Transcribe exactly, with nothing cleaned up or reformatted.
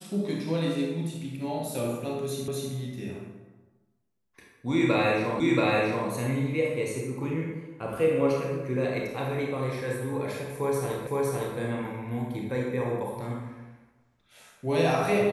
Je trouve que tu vois, les égouts, typiquement, ça offre plein de possi- possibilités, hein. Oui, bah, genre oui, bah, genre, c'est un univers qui est assez peu connu. Après, moi, je t'avoue que là, être avalé par les chasses d'eau, à chaque fois, ça arrive fois, ça arrive quand même à un moment qui est pas hyper opportun. Ouais, après,